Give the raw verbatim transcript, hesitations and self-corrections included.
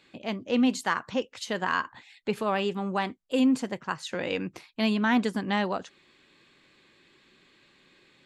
and image that, picture that before I even went into the classroom. You know, your mind doesn't know what